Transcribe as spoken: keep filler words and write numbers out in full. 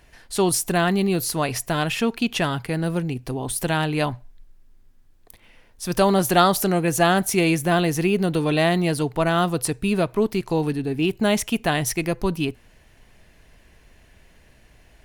So odstranjeni od svojih staršev, ki čakajo na vrnitev v Avstralijo. Svetovna zdravstvena organizacija je izdala izredno dovoljenje za uporabo cepiva proti kovidu devetnajst kitajskega podjetja